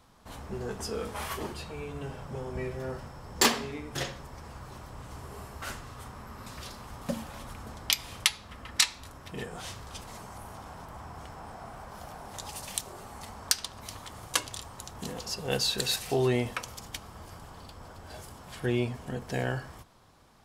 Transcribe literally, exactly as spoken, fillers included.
And that's a fourteen millimeter lathe. Yeah. Yeah, so that's just fully free right there.